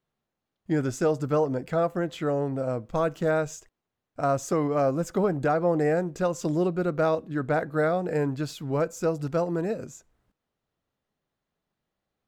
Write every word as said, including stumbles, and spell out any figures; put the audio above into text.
you know, the Sales Development Conference, your own uh, podcast. Uh, so uh, let's go ahead and dive on in. Tell us a little bit about your background and just what sales development is.